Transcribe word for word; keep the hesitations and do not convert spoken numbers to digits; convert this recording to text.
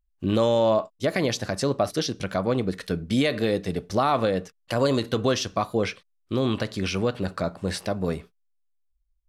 Но я, конечно, хотел послушать про кого-нибудь, кто бегает или плавает, кого-нибудь, кто больше похож, ну, на таких животных, как мы с тобой.